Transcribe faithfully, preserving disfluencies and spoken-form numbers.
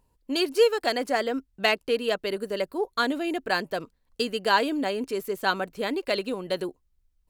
నిర్జీవ కణజాలం బ్యాక్టీరియా పెరుగుదలకు అనువైన ప్రాంతం, ఇది గాయం నయం చేసే సామర్థ్యాన్ని కలిగి ఉండదు.